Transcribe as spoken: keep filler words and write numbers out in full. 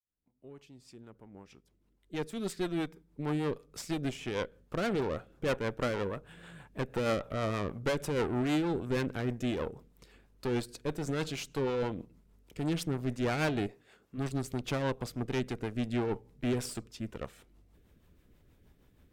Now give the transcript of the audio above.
очень сильно поможет. И отсюда следует мое следующее правило, пятое правило, это uh, better real than ideal. То есть это значит, что, конечно, в идеале нужно сначала посмотреть это видео без субтитров.